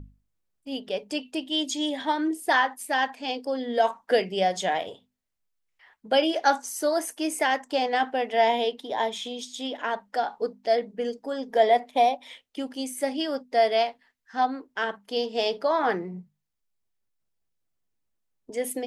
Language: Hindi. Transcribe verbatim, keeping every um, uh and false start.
ठीक है, टिकटिकी जी हम साथ साथ हैं को लॉक कर दिया जाए। बड़ी अफसोस के साथ कहना पड़ रहा है कि आशीष जी आपका उत्तर बिल्कुल गलत है, क्योंकि सही उत्तर है हम आपके हैं कौन, जिसमें